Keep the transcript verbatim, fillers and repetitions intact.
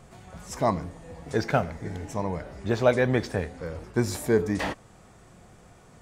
It's coming. It's coming. Yeah, it's on the way. Just like that mixtape. Yeah. This is fifty.